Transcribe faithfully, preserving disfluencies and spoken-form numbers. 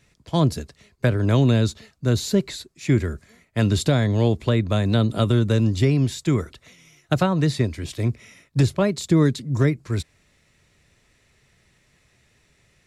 Ponset, better known as the six-shooter, and the starring role played by none other than James Stewart. I found this interesting. Despite Stewart's great presence,